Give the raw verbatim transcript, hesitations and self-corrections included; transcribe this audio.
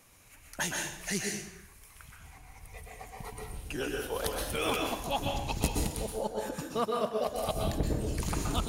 Hey, hey. Good boy.